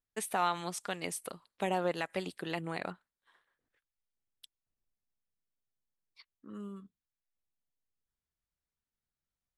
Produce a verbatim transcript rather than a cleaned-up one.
Estábamos con esto para ver la película nueva. Mm,